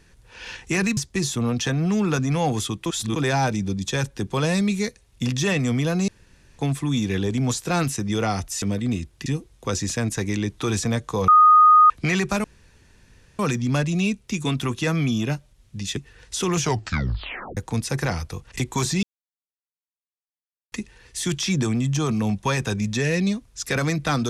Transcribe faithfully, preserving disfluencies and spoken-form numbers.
E a spesso non c'è nulla di nuovo sotto il sole arido di certe polemiche, il genio milanese confluire le rimostranze di Orazio Marinetti, quasi senza che il lettore se ne accorga, nelle parole di Marinetti contro chi ammira, dice, solo ciò che è consacrato. E così si uccide ogni giorno un poeta di genio, scaraventando